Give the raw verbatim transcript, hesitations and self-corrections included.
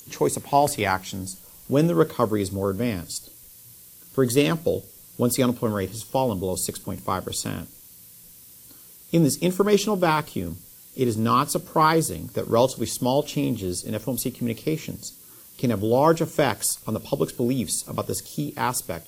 choice of policy actions when the recovery is more advanced. For example, once the unemployment rate has fallen below six point five percent. In this informational vacuum, it is not surprising that relatively small changes in F O M C communications can have large effects on the public's beliefs about this key aspect